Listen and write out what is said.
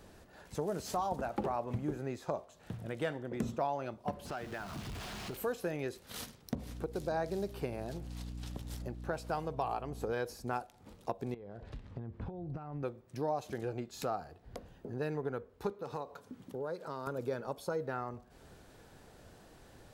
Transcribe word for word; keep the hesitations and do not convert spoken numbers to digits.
So we're going to solve that problem using these hooks. And again, we're going to be installing them upside down. The first thing is put the bag in the can and press down the bottom so that's not up in the air, and then pull down the drawstrings on each side. And then we're going to put the hook right on, again, upside down,